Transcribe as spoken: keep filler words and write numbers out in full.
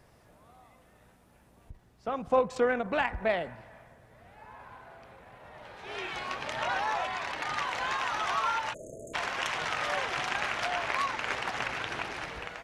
Some folks are in a black bag.